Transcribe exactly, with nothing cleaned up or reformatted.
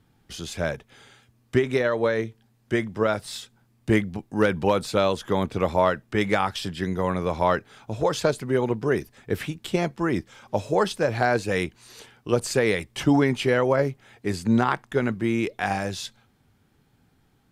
his head. Big airway, big breaths, big red blood cells going to the heart, big oxygen going to the heart. A horse has to be able to breathe. If he can't breathe, a horse that has a, let's say, a two-inch airway is not going to be as